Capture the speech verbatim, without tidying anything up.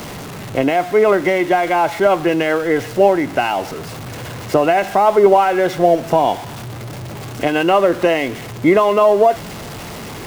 And that feeler gauge I got shoved in there is forty thousandths. So that's probably why this won't pump. And another thing, you don't know what